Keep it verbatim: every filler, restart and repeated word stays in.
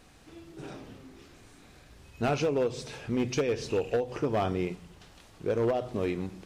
Nažalost, mi često ophrvani, verovatno i